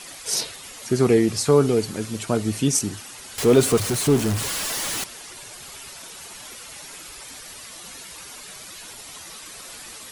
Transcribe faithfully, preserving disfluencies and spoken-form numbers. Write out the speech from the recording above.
Es que sobrevivir solo es, es mucho más difícil. Todo el esfuerzo es suyo.